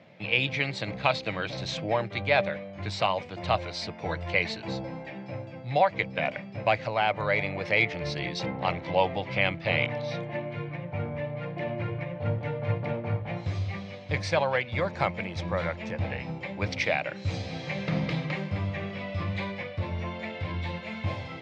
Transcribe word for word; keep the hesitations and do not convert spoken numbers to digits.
agents and customers to swarm together to solve the toughest support cases. Market better by collaborating with agencies on global campaigns. Accelerate your company's productivity with Chatter.